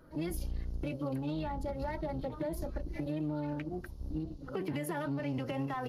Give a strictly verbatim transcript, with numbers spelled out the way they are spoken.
Yes, pribumi yang ceria dan cerdas seperti dirimu. Aku juga sangat merindukan kalian.